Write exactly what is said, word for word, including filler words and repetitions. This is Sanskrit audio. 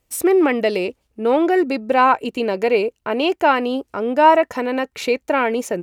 अस्मिन् मण्डले नोङ्गल्बिब्रा इति नगरे अनेकानि अङ्गारखननक्षेत्राणि सन्ति।